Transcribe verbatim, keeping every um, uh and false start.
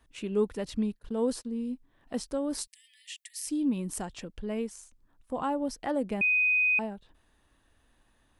She looked at me closely, as though astonished to see me in such a place, for I was elegantly attired.